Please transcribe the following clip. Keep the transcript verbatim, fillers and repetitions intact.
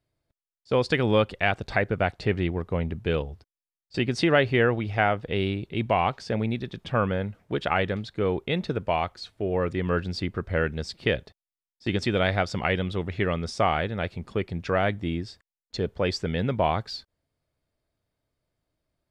So let's take a look at the type of activity we're going to build. So you can see right here we have a, a box, and we need to determine which items go into the box for the emergency preparedness kit. So you can see that I have some items over here on the side, and I can click and drag these to place them in the box.